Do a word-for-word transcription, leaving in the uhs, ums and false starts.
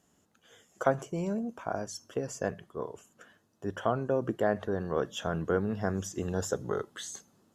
Continuing past Pleasant Grove, the tornado began to encroach on Birmingham's inner suburbs.